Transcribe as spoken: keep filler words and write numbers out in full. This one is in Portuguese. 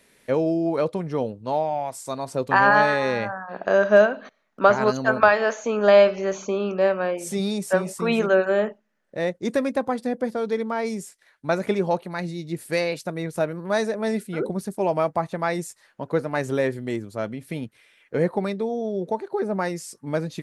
É o Elton John. Nossa, nossa, Elton John é. Ah, aham. Umas músicas Caramba. mais assim, leves, assim, né? Mais Sim, sim, sim, sim. tranquila, né? É, e também tem a parte do repertório dele mais, mais aquele rock mais de, de festa mesmo, sabe? Mas, mas enfim, é como você falou, a maior parte é mais uma coisa mais leve mesmo, sabe? Enfim, eu recomendo qualquer coisa mais, mais antiga